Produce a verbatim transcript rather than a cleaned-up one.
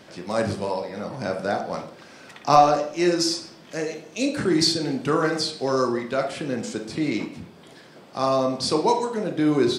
you might as well, you know, have that one, uh, is an increase in endurance or a reduction in fatigue. Um, so what we're going to do is